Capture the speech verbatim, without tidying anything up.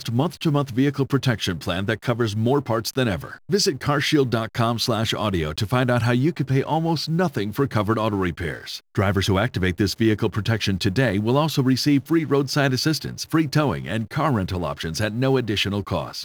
month-to-month vehicle protection plan that covers more parts than ever. Visit carshield.com slash audio to find out how you could pay almost nothing for covered auto repairs. Drivers who activate this vehicle protection today will also receive free roadside assistance, free towing, and car rental options at no additional cost.